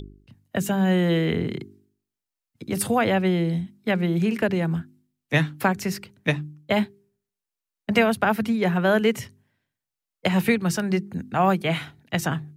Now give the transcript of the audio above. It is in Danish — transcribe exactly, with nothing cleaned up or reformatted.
Altså, øh, jeg tror, jeg vil, jeg vil helgardere mig. Ja. Faktisk. Ja. Ja. Men det er også bare, fordi jeg har været lidt... Jeg har følt mig sådan lidt... Nå ja, altså...